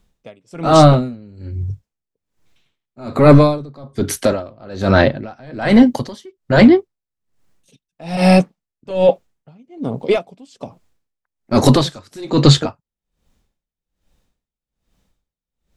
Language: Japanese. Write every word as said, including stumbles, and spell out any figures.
たり、それも知ってああ、うん。あ、クラブワールドカップっつったら、あれじゃない。らえ来年今年来年えーっと、来年なのかいや、今年か。あ、今年か。普通に今年か。